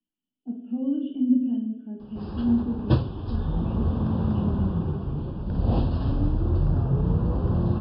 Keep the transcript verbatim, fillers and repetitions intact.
A Polish independent Carpathian division was created in nineteen ninety.